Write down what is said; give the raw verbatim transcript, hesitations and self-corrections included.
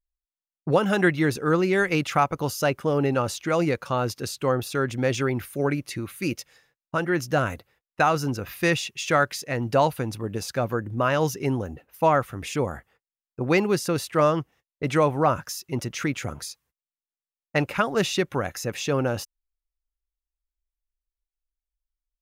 one hundred years earlier, a tropical cyclone in Australia caused a storm surge measuring forty-two feet. Hundreds died. Thousands of fish, sharks, and dolphins were discovered miles inland, far from shore. The wind was so strong, it drove rocks into tree trunks. And countless shipwrecks have shown us